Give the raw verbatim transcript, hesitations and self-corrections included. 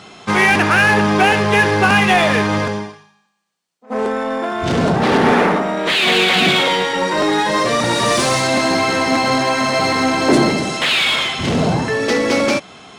It has been decided!